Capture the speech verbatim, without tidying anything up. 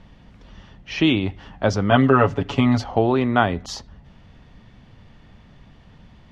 She, as a member of the King's Holy Knights,